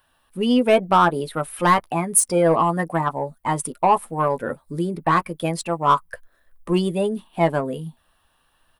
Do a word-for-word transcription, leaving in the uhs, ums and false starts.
Three red bodies were flat and still on the gravel as the off-worlder leaned back against a rock, breathing heavily.